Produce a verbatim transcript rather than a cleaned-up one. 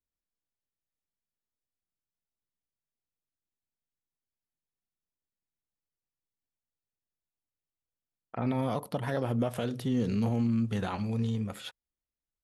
انا اكتر حاجه بحبها في عيلتي انهم بيدعموني، مفيش